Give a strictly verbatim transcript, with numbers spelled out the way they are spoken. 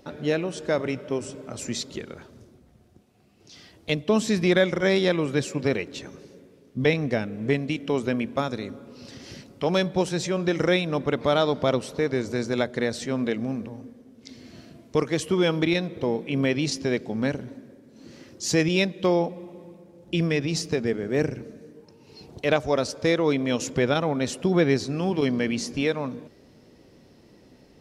y a los cabritos a su izquierda. Entonces dirá el rey a los de su derecha: vengan, benditos de mi Padre, tomen posesión del reino preparado para ustedes desde la creación del mundo. Porque estuve hambriento y me diste de comer, sediento y me diste de beber. Era forastero y me hospedaron, estuve desnudo y me vistieron.